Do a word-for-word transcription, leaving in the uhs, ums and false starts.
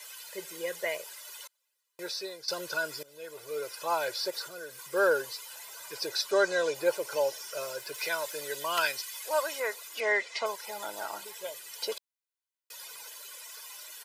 Padilla Bay. You're seeing sometimes in the neighborhood of five, six hundred birds. It's extraordinarily difficult uh, to count in your minds. What was your, your total count on that one? Okay.